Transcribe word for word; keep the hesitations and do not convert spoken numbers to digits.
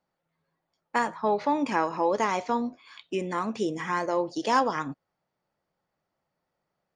八號風球好大風，元朗田下路而家橫